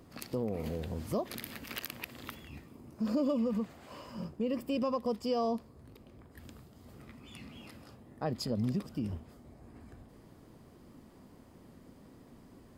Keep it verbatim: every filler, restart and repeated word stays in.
どうぞ。ミルクティーパパこっちよ。あれ違う、ミルクティーよ。